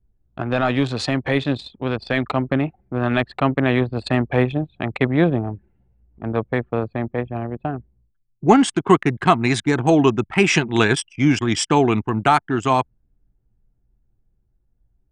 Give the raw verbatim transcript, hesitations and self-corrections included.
And then I'll use the same patients with the same company. With the next company, I use the same patients and keep using them. And they'll pay for the same patient every time. Once the crooked companies get hold of the patient list, usually stolen from doctors' offices,